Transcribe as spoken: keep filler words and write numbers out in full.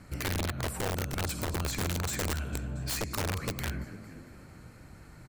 forma de transformación emocional, psicológica.